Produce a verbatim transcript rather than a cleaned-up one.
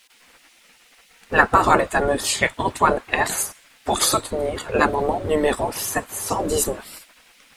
La parole est à Monsieur Antoine Herth, pour soutenir l'amendement numéro sept cent dix-neuf.